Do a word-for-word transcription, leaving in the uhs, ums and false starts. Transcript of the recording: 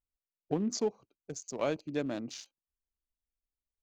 Unzucht ist so alt wie der Mensch.